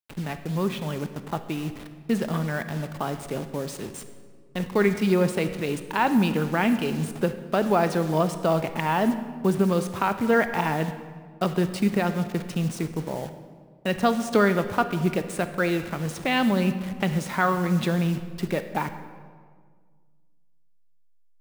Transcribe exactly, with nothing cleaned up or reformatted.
connect emotionally with the puppy, his owner, and the Clydesdale horses. And according to U S A Today's Ad Meter rankings, the Budweiser Lost Dog ad was the most popular ad of the two thousand fifteen Super Bowl. And it tells the story of a puppy who gets separated from his family and his harrowing journey to get back